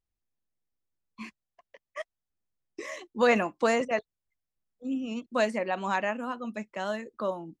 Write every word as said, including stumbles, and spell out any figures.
Bueno, puede ser ujú, puede ser la mojarra roja con pescado de con